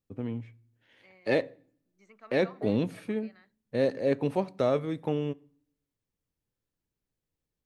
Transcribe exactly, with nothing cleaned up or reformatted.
exatamente. É, Dizem que é o é melhor mesmo pra conf, correr, né? é, é confortável e com